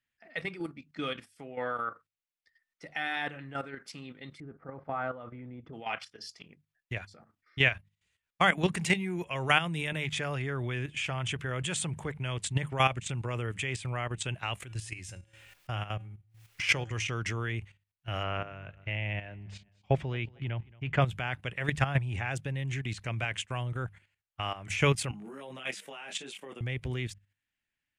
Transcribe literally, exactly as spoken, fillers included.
I think it would be good for to add another team into the profile of you need to watch this team. Yeah. So. Yeah. All right, we'll continue around the N H L here with Sean Shapiro. Just some quick notes. Nick Robertson, brother of Jason Robertson, out for the season. Um, shoulder surgery, uh, and hopefully, you know, he comes back. But every time he has been injured, he's come back stronger. Um, showed some real nice flashes for the Maple Leafs